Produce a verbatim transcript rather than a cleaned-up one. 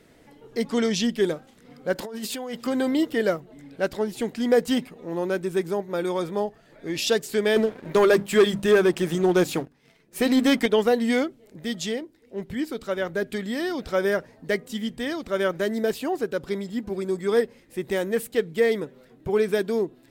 écologique est là. La transition économique est là. La transition climatique, on en a des exemples malheureusement euh, chaque semaine dans l'actualité avec les inondations. C'est l'idée que dans un lieu dédié, on puisse, au travers d'ateliers, au travers d'activités, au travers d'animations, cet après-midi pour inaugurer, c'était un escape game pour les ados,